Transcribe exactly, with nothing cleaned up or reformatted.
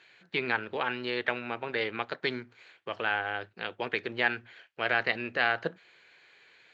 chuyên ngành của anh như trong vấn đề marketing hoặc là, ờ, quản trị kinh doanh. Ngoài ra thì anh ta thích